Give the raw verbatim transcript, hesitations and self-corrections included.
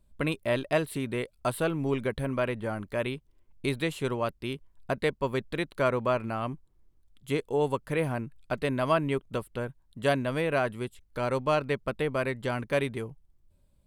ਆਪਣੀ L L C ਦੇ ਅਸਲ ਮੂਲ ਗਠਨ ਬਾਰੇ ਜਾਣਕਾਰੀ, ਇਸਦੇ ਸ਼ੁਰੂਆਤੀ ਅਤੇ ਪਰਿਵਰਤਿਤ ਕਾਰੋਬਾਰ ਨਾਮ, ਜੇ ਉਹ ਵੱਖਰੇ ਹਨ, ਅਤੇ ਨਵਾਂ ਨਿਯੁਕਤ ਦਫ਼ਤਰ ਜਾਂ ਨਵੇਂ ਰਾਜ ਵਿੱਚ ਕਾਰੋਬਾਰ ਦੇ ਪਤੇ ਬਾਰੇ ਜਾਣਕਾਰੀ ਦਿਓ।